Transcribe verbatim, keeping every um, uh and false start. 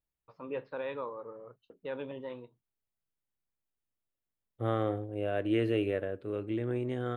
मौसम भी अच्छा रहेगा और छुट्टियां भी मिल जाएंगी। हाँ यार, ये सही कह रहा है तू, अगले महीने हाँ